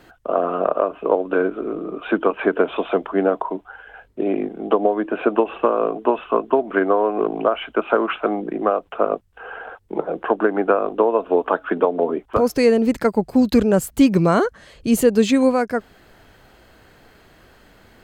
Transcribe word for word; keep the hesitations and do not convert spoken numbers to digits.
a, a ovdje situacija je sasvim по-инаку. И домовите се доста, доста добри, но нашите се уште имаат проблеми да, да одат во такви домови. Постои еден вид како културна стигма и се доживува како